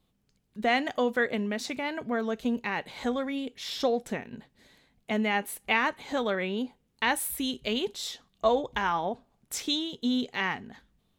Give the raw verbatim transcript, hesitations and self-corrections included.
Then over in Michigan, we're looking at Hillary Scholten, and that's at Hillary, S C H O L T E N.